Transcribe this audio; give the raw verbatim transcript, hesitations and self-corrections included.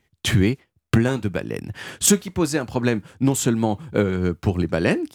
tuer plein de baleines. Ce qui posait un problème non seulement euh, pour les baleines,